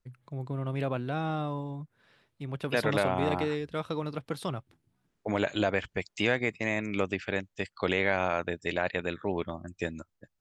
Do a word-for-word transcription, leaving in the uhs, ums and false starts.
Como que uno no mira para el lado y muchas veces Claro, uno se olvida la, que trabaja con otras personas. como la, la perspectiva que tienen los diferentes colegas desde el área del rubro, entiendo.